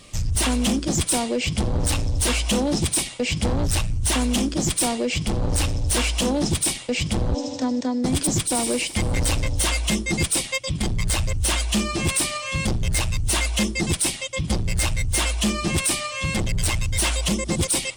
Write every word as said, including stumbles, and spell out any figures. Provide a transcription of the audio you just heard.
Também que está gostoso, gostoso, gostoso. Também que está gostoso, gostoso, gostoso. Tam também que está gostoso.